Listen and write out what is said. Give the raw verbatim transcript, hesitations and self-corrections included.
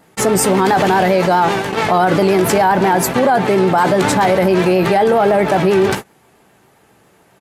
मौसम सुहाना बना रहेगा और दिल्ली एन सी आर में आज पूरा दिन बादल छाए रहेंगे। येलो अलर्ट अभी